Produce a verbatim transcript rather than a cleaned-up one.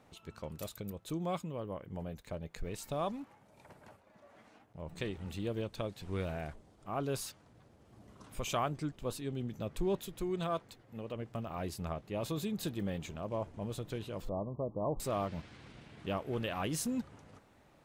nicht bekommen. Das können wir zumachen, weil wir im Moment keine Quest haben. Okay, und hier wird halt uah, alles verschandelt, was irgendwie mit Natur zu tun hat, nur damit man Eisen hat. Ja, so sind sie, die Menschen. Aber man muss natürlich auf der anderen Seite auch sagen, ja, ohne Eisen